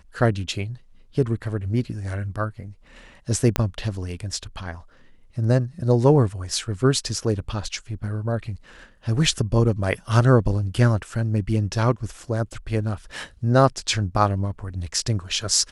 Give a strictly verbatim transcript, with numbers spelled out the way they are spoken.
cried Eugene. He had recovered immediately on embarking, as they bumped heavily against a pile, and then, in a lower voice, reversed his late apostrophe by remarking, "I wish the boat of my honorable and gallant friend may be endowed with philanthropy enough not to turn bottom upward and extinguish us."